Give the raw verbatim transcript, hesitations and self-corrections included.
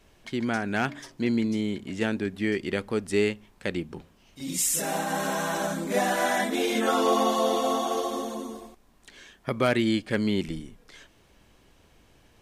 Kimana. Mimi ni Jean de Dieu Irakoze. Karibu. Isanganiro. Habari kamili.